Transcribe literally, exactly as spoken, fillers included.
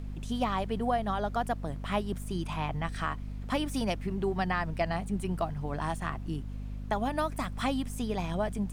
ที่ย้ายไปด้วยเนาะแล้วก็จะเปิดไพ่ยิปซีแทนนะคะไพ่ยิปซีเนี่ยพิมพ์ดูมานานเหมือนกันนะจริงๆก่อนโหราศาสตร์อีกแต่ว่านอกจากไพ่ยิปซีแล้วอะจริง